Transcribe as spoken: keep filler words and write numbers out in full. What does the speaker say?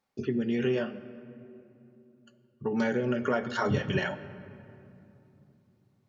พิมพ์วันนี้เรื่องรู้ไหมเรื่องนั้นกลายเป็นข่าวใหญ่ไปแล้ว